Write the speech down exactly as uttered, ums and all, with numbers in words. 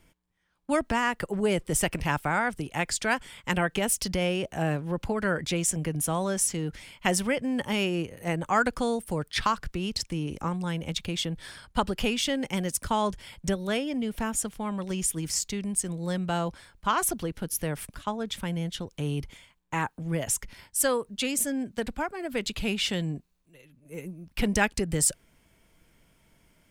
We're back with the second half hour of The Extra, and our guest today, uh, reporter Jason Gonzalez, who has written a an article for Chalkbeat, the online education publication, and it's called Delay in New FAFSA Form Release Leaves Students in Limbo, Possibly Puts Their College Financial Aid at Risk. So, Jason, the Department of Education conducted this